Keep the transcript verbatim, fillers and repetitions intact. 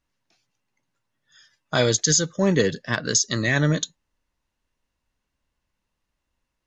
I was disappointed at this inanimate